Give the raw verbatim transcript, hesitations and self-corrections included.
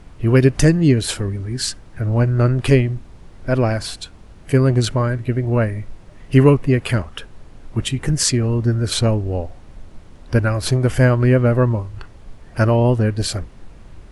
He waited ten years for release, and when none came, at last, feeling his mind giving way, he wrote the account, which he concealed in the cell wall, denouncing the family of Evrémonde and all their descendants.